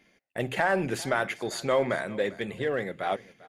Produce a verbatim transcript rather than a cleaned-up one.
And can this magical snowman they've been hearing about